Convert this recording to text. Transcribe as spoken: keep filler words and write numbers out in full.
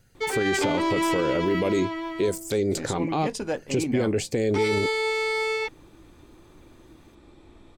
for yourself, but for everybody, if things okay, come so up, just be understing